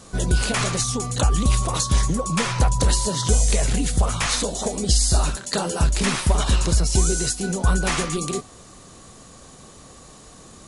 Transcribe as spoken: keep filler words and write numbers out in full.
De mi gente de sus califas, los meta tres es lo que rifa. Sojo mi saca la grifa, pues así mi destino anda yo bien grip.